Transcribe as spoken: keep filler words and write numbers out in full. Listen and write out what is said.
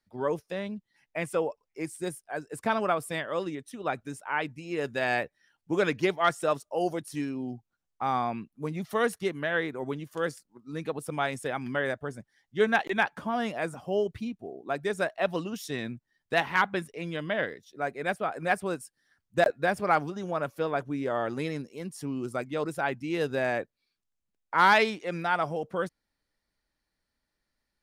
growth thing. And so it's this, it's kind of what I was saying earlier too, like this idea that we're going to give ourselves over to, um, when you first get married or when you first link up with somebody and say, I'm gonna marry that person, you're not, you're not coming as whole people. Like there's an evolution that happens in your marriage. Like, and that's what, and that's what's, that, that's what I really want to feel like we are leaning into is like, yo, this idea that I am not a whole person.